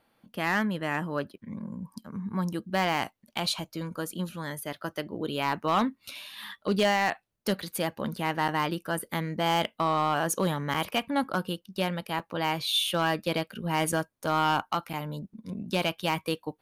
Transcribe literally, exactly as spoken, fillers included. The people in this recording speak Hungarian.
kell, mivel hogy mondjuk beleeshetünk az influencer kategóriába, ugye tökre célpontjává válik az ember az olyan márkáknak, akik gyermekápolással, gyerekruházattal, akármi gyerekjátékok